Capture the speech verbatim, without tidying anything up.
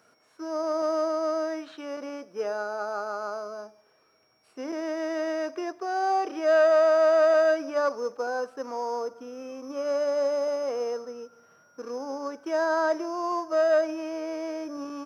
сощердя, сыгпаря в посмотинелы, рутя любоени.